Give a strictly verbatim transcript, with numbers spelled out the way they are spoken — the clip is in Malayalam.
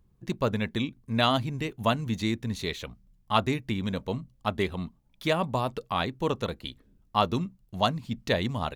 പതിനെട്ടിൽ നാഹിന്റെ വൻവിജയത്തിന് ശേഷം അതേ ടീമിനൊപ്പം അദ്ദേഹം ക്യാ ബാത് ആയ് പുറത്തിറക്കി, അതും വൻ ഹിറ്റായി മാറി.